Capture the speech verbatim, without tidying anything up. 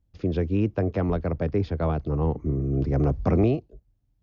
fins aquí tanquem la carpeta i s'ha acabat. No, no, diguem-ne, per mi